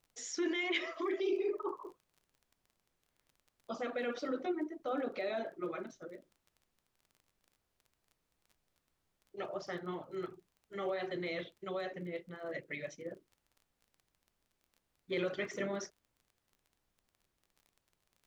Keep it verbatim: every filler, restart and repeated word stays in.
Es un aire frío. O sea, pero absolutamente todo lo que haga lo van a saber. No, o sea, no, no, no voy a tener, no voy a tener nada de privacidad. Y el otro extremo es